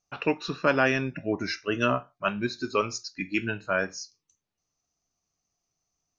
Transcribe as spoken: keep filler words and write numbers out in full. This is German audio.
Nachdruck zu verleihen, drohte Springer, man müsste sonst ggf.